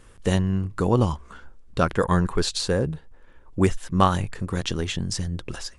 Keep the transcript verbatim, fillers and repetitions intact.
"Then go along," Doctor Arnquist said, "with my congratulations and blessing."